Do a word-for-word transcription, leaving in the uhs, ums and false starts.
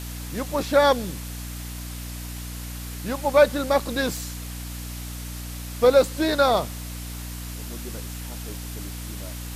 يبقوا الشام، يبقوا بيت المقدس، فلسطين.